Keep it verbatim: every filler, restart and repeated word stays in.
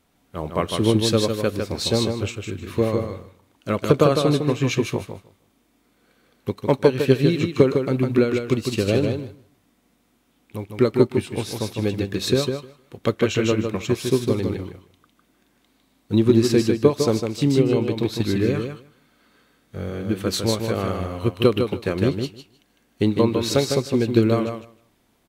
Alors on parle souvent du savoir-faire des anciens, mais ça, je, des fois... Alors, préparation des planchers chauffants. Donc, en périphérie, je colle un doublage polystyrène, donc placo plus onze centimètres d'épaisseur, pour pas que la chaleur du plancher saute dans les murs. Au niveau des seuils de porte, c'est un petit muret en béton cellulaire, euh, de façon à faire un rupteur de pont thermique, et une bande de cinq centimètres de large